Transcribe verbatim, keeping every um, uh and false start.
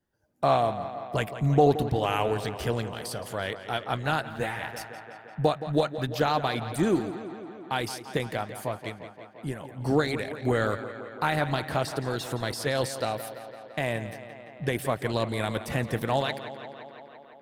um, like multiple hours and killing myself, right? I, I'm not that. But what the job I do, I think I'm fucking, you know, great at, where I have my customers for my sales stuff and they fucking love me and I'm attentive and all that.